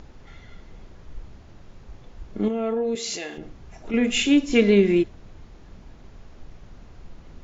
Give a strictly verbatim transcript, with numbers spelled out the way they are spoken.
Маруся, включи телевизор.